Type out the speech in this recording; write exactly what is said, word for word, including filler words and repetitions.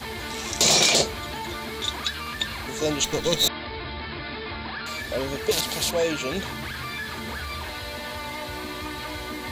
We've then just got this. And with a bit of persuasion,